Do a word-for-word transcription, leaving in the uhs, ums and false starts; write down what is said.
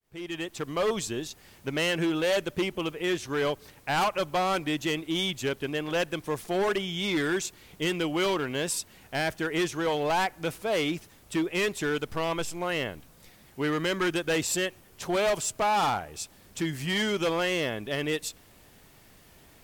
repeated it to Moses, the man who led the people of Israel out of bondage in Egypt and then led them for forty years in the wilderness after Israel lacked the faith to enter the promised land. We remember that they sent twelve spies to view the land and its